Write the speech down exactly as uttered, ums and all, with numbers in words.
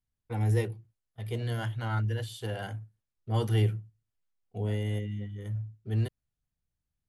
على مزاجه، لكن احنا ما عندناش آه، مواد غيره. وبالنسبة